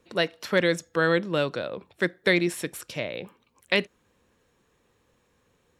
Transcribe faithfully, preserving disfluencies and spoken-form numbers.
like Twitter's bird logo, for thirty-six K. It